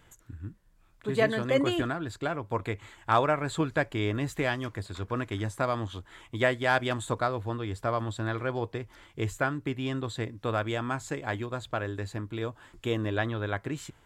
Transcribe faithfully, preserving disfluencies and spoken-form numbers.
Uh-huh. Pues sí, ya sí, no son entendí. Incuestionables, claro, porque ahora resulta que en este año que se supone que ya estábamos, ya ya habíamos tocado fondo y estábamos en el rebote, están pidiéndose todavía más eh, ayudas para el desempleo que en el año de la crisis.